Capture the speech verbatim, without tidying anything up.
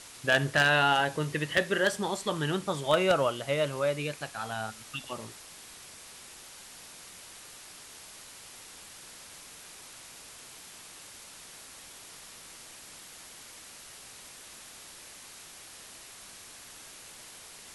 ده انت كنت بتحب الرسم اصلا من وانت صغير، ولا هي الهواية دي جات لك على كبر؟